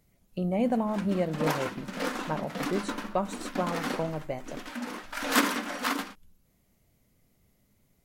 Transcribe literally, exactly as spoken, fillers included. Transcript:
Yn Nederlân hie er gjin litten, mar op de Dútske kostskoalle gong it better.